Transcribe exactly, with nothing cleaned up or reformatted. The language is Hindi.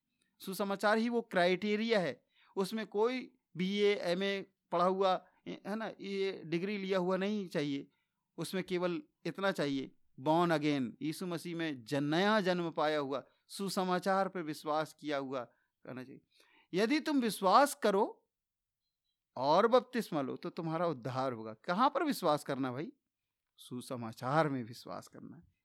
सुसमाचार ही वो क्राइटेरिया है, उसमें कोई बीए एमए पढ़ा हुआ है ना, ये डिग्री लिया हुआ नहीं चाहिए, उसमें केवल इतना चाहिए बॉर्न अगेन, यीशु मसीह में जन नया जन्म पाया हुआ, सुसमाचार पर विश्वास किया हुआ करना चाहिए। यदि तुम विश्वास करो और बपतिस्मा लो तो तुम्हारा उद्धार होगा। कहाँ पर विश्वास करना भाई? सुसमाचार में विश्वास करना है।